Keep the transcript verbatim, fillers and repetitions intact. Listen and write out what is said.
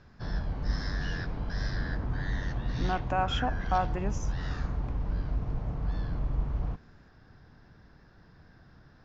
Наташа адрес.